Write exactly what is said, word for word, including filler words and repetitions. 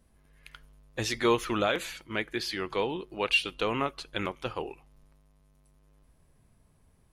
As you go through life, make this your goal: watch the donut and not the hole.